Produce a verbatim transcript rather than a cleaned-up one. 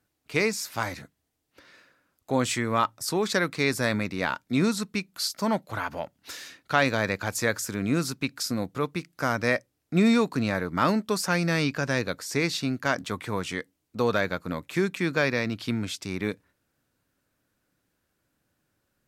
ケースファイル。今週はソーシャル経済メディアニュースピックスとのコラボ。海外で活躍するニュースピックスのプロピッカーで、ニューヨークにあるマウントサイナイ医科大学精神科助教授、同大学の救急外来に勤務している